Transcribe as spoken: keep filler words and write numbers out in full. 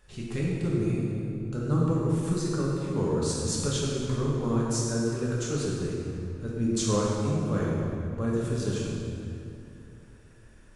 He came to me a number of physical cures, especially bromides and electricity, had been tried in vain by the physician.